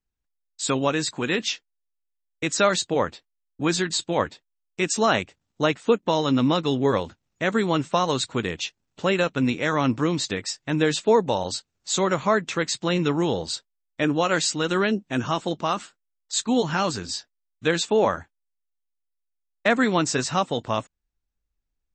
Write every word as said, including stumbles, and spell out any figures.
So what is Quidditch? It's our sport. Wizard sport. It's like, like football in the Muggle world, everyone follows Quidditch, played up in the air on broomsticks, and there's four balls, sorta hard to explain the rules. And what are Slytherin and Hufflepuff? School houses. There's four. Everyone says Hufflepuff.